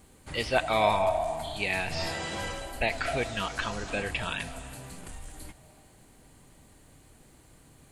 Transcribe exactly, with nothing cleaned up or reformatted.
Is that- oh, yes. That could not come at a better time.